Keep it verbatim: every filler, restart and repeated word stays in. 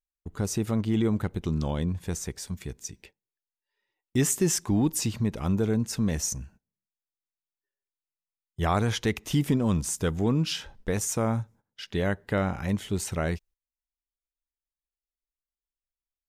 Lukas-Evangelium, Kapitel neun, Vers sechsundvierzig. Ist es gut, sich mit anderen zu messen? Ja, das steckt tief in uns, der Wunsch, besser, stärker, einflussreich